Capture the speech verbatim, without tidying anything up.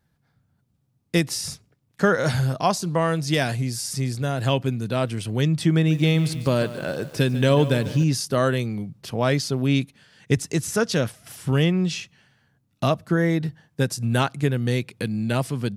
It's uh, Austin Barnes. Yeah, he's he's not helping the Dodgers win too many games, but uh, to know that he's starting twice a week, it's it's such a fringe upgrade that's not going to make enough of a